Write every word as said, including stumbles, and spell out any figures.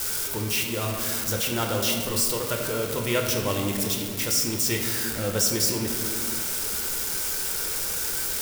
končí a začíná další prostor, tak to vyjadřovali někteří účastníci ve smyslu